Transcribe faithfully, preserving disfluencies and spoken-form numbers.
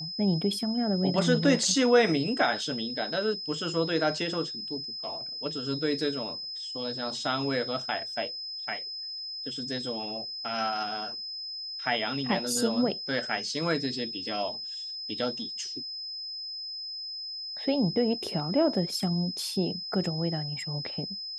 那你对香料的味道？我不是对气味敏感是敏感，但是不是说对它接受程度不高。我只是对这种说的像膻味和海海海，就是这种啊、呃、海洋里面的这种对海腥味这些比较比较抵触。所以你对于调料的香气各种味道你是 OK 的？